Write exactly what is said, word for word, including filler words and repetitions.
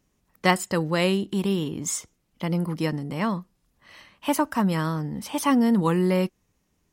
That's the way it is 라는 곡이었는데요. 해석하면 세상은 원래